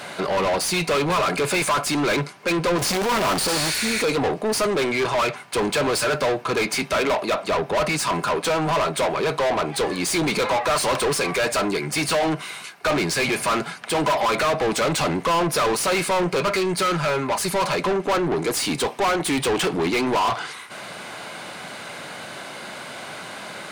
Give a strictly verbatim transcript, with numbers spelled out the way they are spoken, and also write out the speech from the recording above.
俄羅斯對烏克蘭嘅非法佔領並導致烏克蘭數以千計嘅無辜生命遇害，仲將會使得到佢哋徹底落入由嗰啲尋求將烏克蘭作為一個民族而消滅嘅國家所組成嘅陣營之中。今年四月份，中國外交部長秦剛就西方對北京將向莫斯科提供軍援嘅持續關注做出回應話。